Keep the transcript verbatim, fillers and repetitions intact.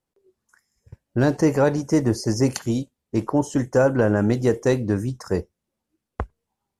L'intégralité de ses écrits est consultable à la médiathèque de Vitré.